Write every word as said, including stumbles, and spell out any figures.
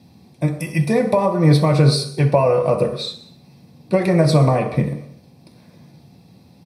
It didn't bother me as much as it bothered others. But again, that's not my opinion.